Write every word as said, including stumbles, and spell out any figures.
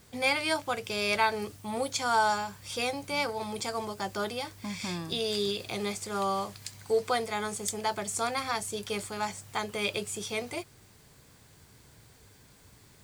Nervios porque eran mucha gente, hubo mucha convocatoria uh-huh. y en nuestro cupo entraron sesenta personas, así que fue bastante exigente.